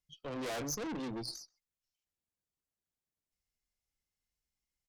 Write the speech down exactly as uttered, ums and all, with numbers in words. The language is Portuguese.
Familiares e amigos.